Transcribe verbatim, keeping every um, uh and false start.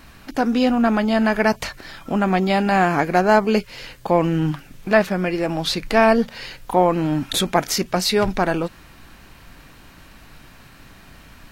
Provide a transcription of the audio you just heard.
también una mañana grata, una mañana agradable con la efeméride musical, con su participación para los